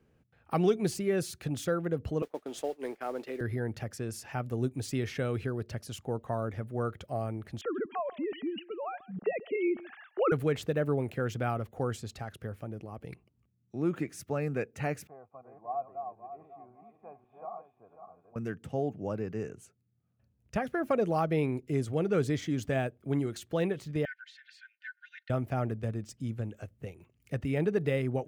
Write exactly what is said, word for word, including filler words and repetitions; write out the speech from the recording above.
I'm Luke Macias, conservative political consultant and commentator here in Texas. Have the Luke Macias Show here with Texas Scorecard. Have worked on conservative policy issues for the last decade. One of which that everyone cares about, of course, is taxpayer-funded lobbying. Luke explained that taxpayer-funded lobbying is an issue he says shocks citizens when they're told what it is. Taxpayer-funded lobbying is one of those issues that when you explain it to the average citizen, they're really dumbfounded that it's even a thing. At the end of the day, what